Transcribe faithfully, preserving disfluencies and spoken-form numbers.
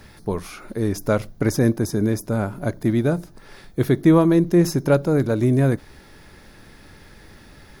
por eh, estar presentes en esta actividad. Efectivamente, se trata de la línea de